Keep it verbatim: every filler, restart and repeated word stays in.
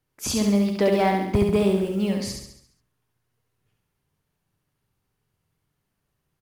Sección editorial de Daily News.